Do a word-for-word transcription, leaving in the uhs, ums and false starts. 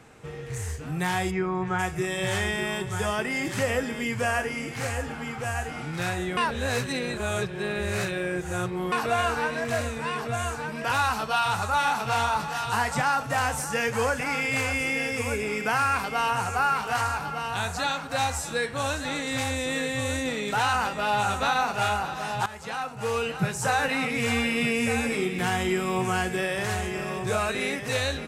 نیومده داری دل میبری دل میبری نیومده داری نموبری به به به به عجب دست گلی به به به به عجب دست گلی به به به به عجب گل پسری نیومده داری دل